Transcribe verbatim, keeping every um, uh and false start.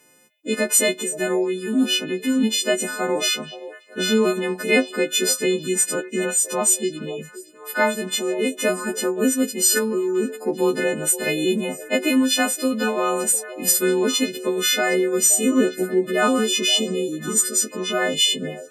И как всякий здоровый юноша любил мечтать о хорошем. Жило в нем крепкое чувство единства и родства с людьми. В каждом человеке он хотел вызвать веселую улыбку, бодрое настроение. Это ему часто удавалось, и в свою очередь, повышая его силы, углубляло ощущение единства с окружающими.